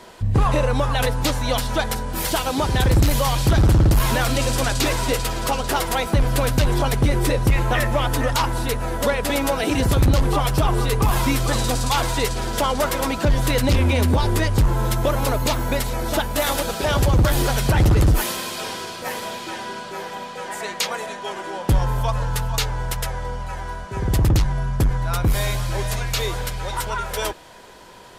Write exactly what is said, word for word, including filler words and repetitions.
Hit him up, now this pussy on stretch. Shot him up, now this nigga on stretch. Now niggas on that bitch shit. Callin' cops, right, saving point fingers, tryna get tips. Now we run through the op shit. Red beam on the heater, so you know we tryna drop shit. These bitches on some op shit. Tryna work it on me cause you see a nigga getting whacked, bitch. But I'm on a block, bitch. Shot down with the pound, boy, rest got a dice, bitch. Take money to go to war, motherfucker. Nah, man, O T B, one twenty film.